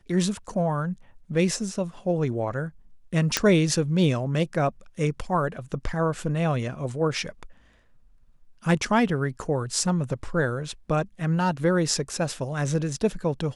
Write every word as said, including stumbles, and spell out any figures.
ears of corn, vases of holy water, and trays of meal make up a part of the paraphernalia of worship. I try to record some of the prayers, but am not very successful as it is difficult to